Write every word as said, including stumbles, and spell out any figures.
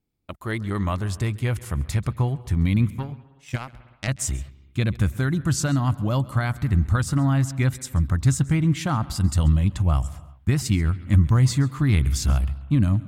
Upgrade your Mother's Day gift from typical to meaningful? Shop Etsy. Get up to thirty percent off well-crafted and personalized gifts from participating shops until May twelfth. This year, embrace your creative side. You know,